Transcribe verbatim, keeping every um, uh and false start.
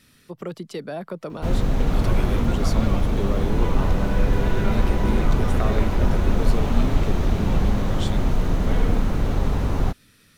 oproti tebe, ako to máš? No tak ja viem, že sa mnou spievajú, ale niekedy stále ich na takú pozorní, keď vlastne